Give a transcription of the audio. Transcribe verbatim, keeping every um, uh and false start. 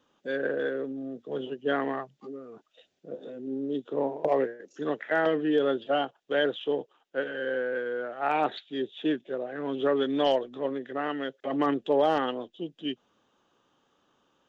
eh, come si chiama, eh, Mico, vabbè, Pino Calvi era già verso eh, Asti, eccetera, erano già del nord, Gorni Kramer, Mantovano, tutti